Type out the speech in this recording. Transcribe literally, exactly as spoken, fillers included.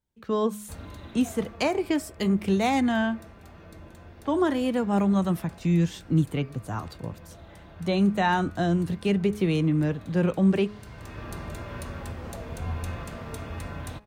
Is er ergens een kleine, domme reden waarom dat een factuur niet direct betaald wordt? Denk aan een verkeerd B T W-nummer, er ontbreekt